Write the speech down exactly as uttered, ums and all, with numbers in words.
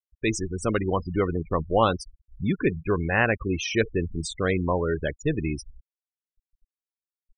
basically somebody who wants to do everything Trump wants, you could dramatically shift and constrain Mueller's activities.